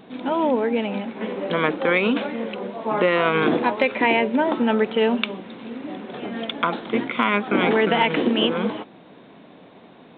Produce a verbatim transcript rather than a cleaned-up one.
Oh, we're getting it. Number three, the um, optic chiasma is number two. Optic chiasma. Where the X meets.